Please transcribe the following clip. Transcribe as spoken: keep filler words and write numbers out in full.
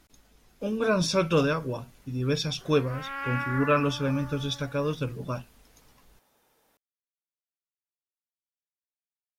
Un gran salto de agua y diversas cuevas configuran los elementos destacados del lugar.